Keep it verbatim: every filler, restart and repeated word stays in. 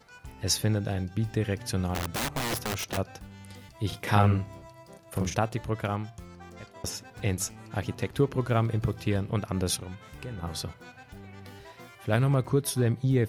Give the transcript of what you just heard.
Es findet ein bidirektionaler Datenaustausch statt. Ich kann vom Statikprogramm etwas ins Architekturprogramm importieren und andersrum genauso. Vielleicht nochmal kurz zu dem I